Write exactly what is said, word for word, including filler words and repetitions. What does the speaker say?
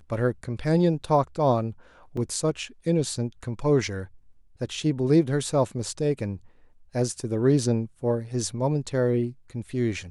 but her companion talked on with such innocent composure that she believed herself mistaken as to the reason for his momentary confusion.